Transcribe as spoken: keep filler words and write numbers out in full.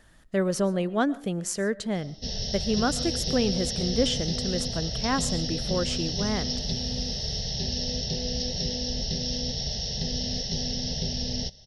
There was only one thing certain, that he must explain his condition to Miss Boncassen before she went.